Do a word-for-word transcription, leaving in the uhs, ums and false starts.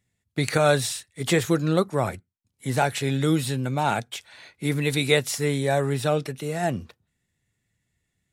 because it just wouldn't look right. He's actually losing the match, even if he gets the uh, result at the end.